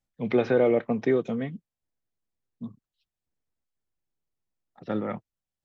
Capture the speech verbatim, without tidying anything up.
Un placer hablar contigo también. Hasta luego.